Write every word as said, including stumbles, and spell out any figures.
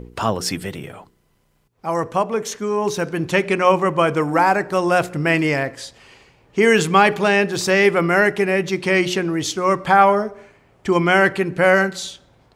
Policy Video. Our public schools have been taken over by the radical left maniacs. Here is my plan to save American education, restore power to American parents,